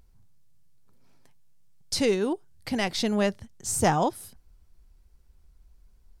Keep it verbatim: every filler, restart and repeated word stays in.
Two, connection with self.